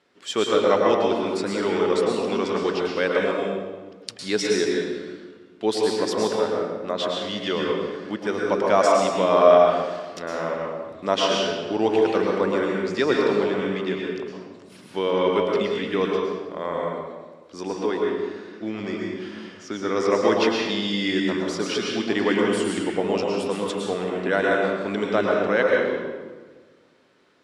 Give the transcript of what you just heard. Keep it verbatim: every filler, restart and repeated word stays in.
все это работало, функционировало и росло, нужны разработчики. Поэтому, если после просмотра наших видео, будь этот подкаст, либо э, наши уроки, которые мы планируем сделать в том или ином виде, в веб три придет э, золотой, умный разработчик и там, совершит какую-то революцию, либо поможет установить какому-нибудь реально фундаментальному проекту,